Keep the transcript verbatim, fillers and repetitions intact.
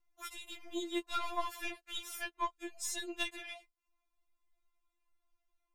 Milliers d'enfants fait pis, c'est pour une scène de gris.